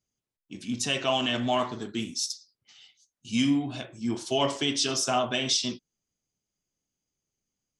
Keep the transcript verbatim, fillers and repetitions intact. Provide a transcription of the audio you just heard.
If you take on that mark of the beast, you, you forfeit your salvation